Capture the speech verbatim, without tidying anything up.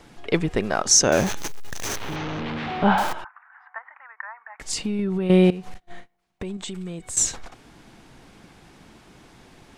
everything now. So uh, basically we're going back to where Benji met